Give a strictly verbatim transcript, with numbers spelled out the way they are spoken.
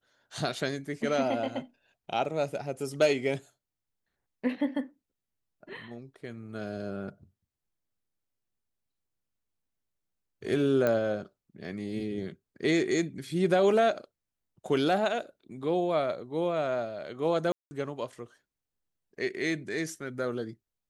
عشان انت كده عارفة هتسبقي كده. ممكن آه، ايه ال يعني ايه ايه في دولة كلها جوه جوه جوه دولة جنوب افريقيا. ايه ايه ايه اسم الدولة دي؟